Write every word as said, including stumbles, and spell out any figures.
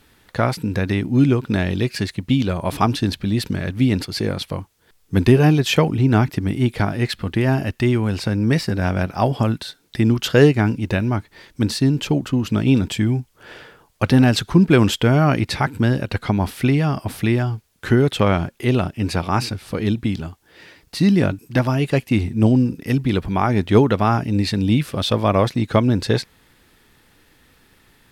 Carsten, da det er udelukkende af elektriske biler og fremtidens bilisme, at vi interesserer os for. Men det, der er lidt sjovt lige nøjagtigt med eCar Expo, det er, at det er jo altså en messe, der har været afholdt. Det er nu tredje gang i Danmark, men siden to tusind og enogtyve. Og den er altså kun blevet større i takt med, at der kommer flere og flere køretøjer eller interesse for elbiler. Tidligere, der var ikke rigtig nogen elbiler på markedet. Jo, der var en Nissan Leaf, og så var der også lige kommet en Tesla.